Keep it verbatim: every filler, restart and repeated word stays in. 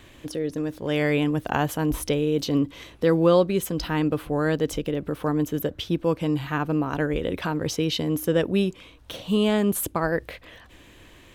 and with Larry and with us on stage. And there will be some time before the ticketed performances that people can have a moderated conversation so that we can spark